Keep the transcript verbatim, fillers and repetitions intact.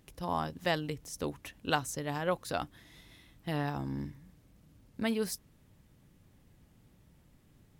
ta ett väldigt stort lass i det här också. Um, men just